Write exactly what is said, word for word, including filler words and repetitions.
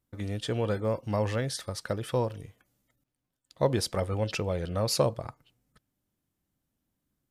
zaginięcie młodego małżeństwa z Kalifornii. Obie sprawy łączyła jedna osoba.